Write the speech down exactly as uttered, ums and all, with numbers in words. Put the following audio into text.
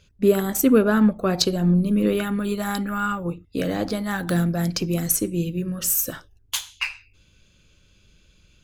Byansi bwe baamukwatira mu nnimiro ya muliraanwa we yali ajja n'agamba nti Byansi bye bimussa.